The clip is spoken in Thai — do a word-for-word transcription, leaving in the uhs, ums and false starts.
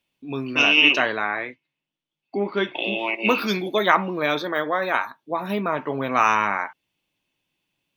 มึงน่ะที่ใจร้ายกูเคยเมื่อคืนกูก็ย้ำมึงแล้วใช่ไหมว่าอย่าว่าให้มาตรงเวลา